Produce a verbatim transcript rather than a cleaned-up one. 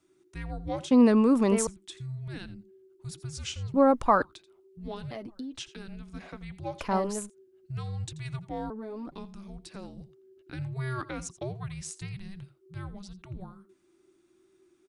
They were watching the movements of two men whose positions were apart, one at each end of the heavy blockhouse, known to be the bar room of the hotel, and where, as already stated, there was a door.